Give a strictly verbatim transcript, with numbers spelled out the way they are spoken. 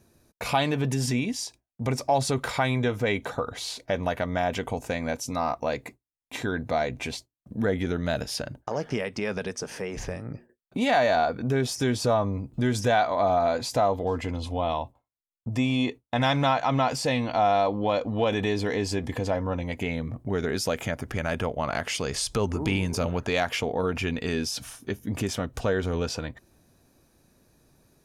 kind of a disease, but it's also kind of a curse and like a magical thing that's not like cured by just regular medicine. I like the idea that it's a fae thing. Yeah, yeah. There's there's um there's that uh style of origin as well. The and I'm not I'm not saying uh what what it is or is it because I'm running a game where there is lycanthropy and I don't want to actually spill the Ooh. beans on what the actual origin is if in case my players are listening.